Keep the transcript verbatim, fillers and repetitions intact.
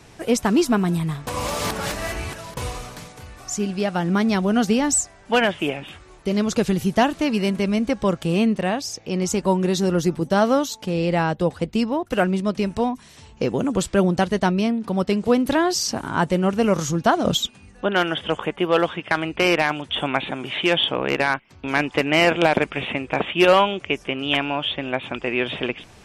esta misma mañana. Silvia Balmaña, buenos días. Buenos días. Tenemos que felicitarte, evidentemente, porque entras en ese Congreso de los Diputados, que era tu objetivo, pero al mismo tiempo, eh, bueno, pues preguntarte también cómo te encuentras a tenor de los resultados. Bueno, nuestro objetivo, lógicamente, era mucho más ambicioso, era mantener la representación que teníamos en las anteriores elecciones